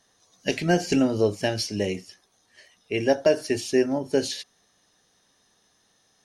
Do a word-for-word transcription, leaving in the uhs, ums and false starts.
Akken ad tlemdeḍ tameslayt, ilaq ad tissineḍ tasfit.